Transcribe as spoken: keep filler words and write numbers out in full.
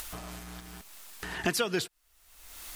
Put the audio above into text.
And so this